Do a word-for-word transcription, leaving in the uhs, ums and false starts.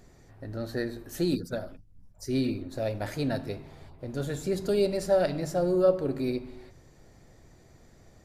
Entonces, sí, o sea, sí, o sea, imagínate. Entonces sí estoy en esa, en esa duda porque